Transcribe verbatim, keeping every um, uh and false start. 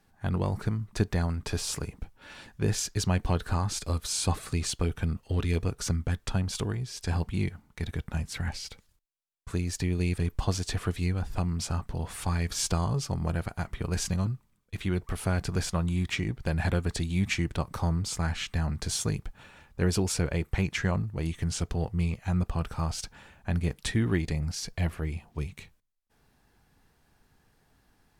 and welcome to Down to Sleep. This is my podcast of softly spoken audiobooks and bedtime stories to help you get a good night's rest. Please do leave a positive review, a thumbs up or five stars on whatever app you're listening on. If you would prefer to listen on YouTube, then head over to youtube.com slash down to sleep. There is also a Patreon where you can support me and the podcast and get two readings every week.